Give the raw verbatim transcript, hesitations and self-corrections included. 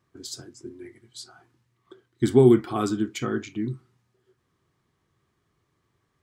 This side's the negative side. Because what would positive charge do?